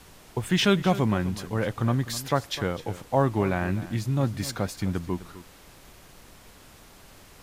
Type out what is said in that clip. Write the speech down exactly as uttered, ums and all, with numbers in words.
Official government or economic structure of Argoland is not discussed in the book.